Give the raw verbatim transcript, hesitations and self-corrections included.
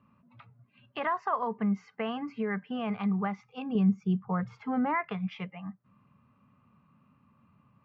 It also opened Spain's European and West Indian seaports to American shipping.